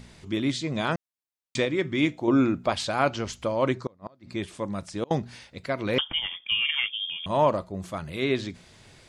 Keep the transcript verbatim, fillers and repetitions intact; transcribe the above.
Bellissima anche Serie B col passaggio storico, no? Di che formazione e Carletti, Nora con Fanesi,